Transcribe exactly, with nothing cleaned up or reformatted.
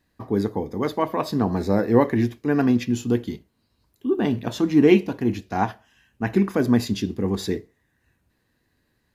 uma coisa com a outra. Agora você pode falar assim, não, mas eu acredito plenamente nisso daqui. Tudo bem, é o seu direito a acreditar naquilo que faz mais sentido para você.